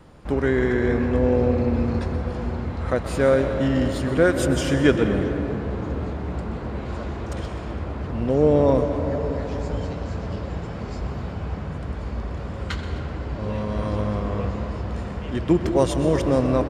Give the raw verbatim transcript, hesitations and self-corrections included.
которые, ну, хотя и являются нишеведами, но идут, возможно, на